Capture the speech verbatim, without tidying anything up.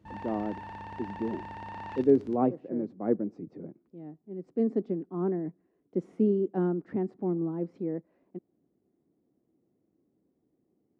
God is doing. There's life sure. and there's vibrancy to it. Yeah, and it's been such an honor to see um, transform lives here.